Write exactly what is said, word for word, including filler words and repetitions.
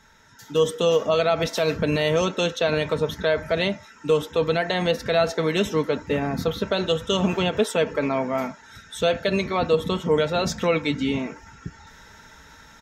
दोस्तों अगर आप इस चैनल पर नए हो तो इस चैनल को सब्सक्राइब करें। दोस्तों बिना टाइम वेस्ट करें आज का वीडियो शुरू करते हैं। सबसे पहले दोस्तों हमको यहाँ पे स्वाइप करना होगा। स्वाइप करने के बाद दोस्तों थोड़ा सा स्क्रॉल कीजिए।